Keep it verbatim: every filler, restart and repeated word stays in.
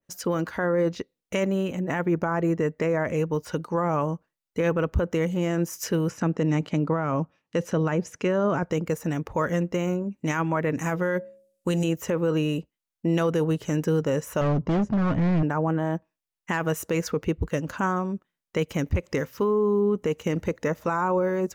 to encourage any and everybody that they are able to grow. They're able to put their hands to something that can grow. It's a life skill. I think it's an important thing. Now more than ever, we need to really know that we can do this. So there's no end. I want to have a space where people can come. They can pick their food. They can pick their flowers.